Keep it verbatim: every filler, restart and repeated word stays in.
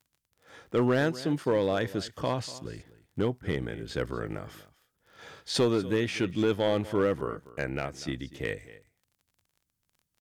The ransom for a life is costly. No payment is ever enough, so that they should live on forever and not see decay.